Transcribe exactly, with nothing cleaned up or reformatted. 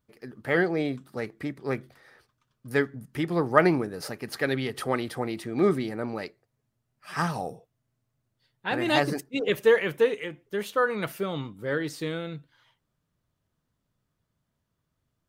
apparently, like people like the people are running with this, like it's going to be a twenty twenty-two movie, and I'm like, how? I and mean, I can see if they're if they if they're starting to film very soon.